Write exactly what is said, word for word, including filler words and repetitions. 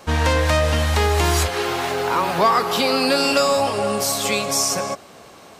I'm walking alone, the streets